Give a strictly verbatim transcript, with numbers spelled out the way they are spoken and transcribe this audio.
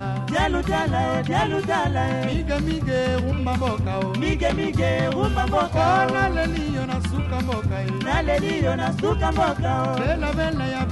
Dialu dala, dialu dala, mige mige rumba mboka o, mige mige rumba mboka o, na leli yo na suka mboka, na leli yo na suka mboka o, bela bela ya